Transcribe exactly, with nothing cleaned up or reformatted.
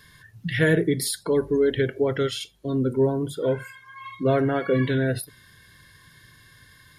It had its corporate headquarters on the grounds of Larnaca International.